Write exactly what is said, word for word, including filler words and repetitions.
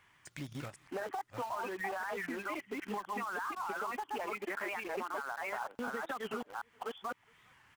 plié. Le fait qu'on lui a infusé cette émotion-là, c'est comme ça qu'il y a eu des réactions dans la salle.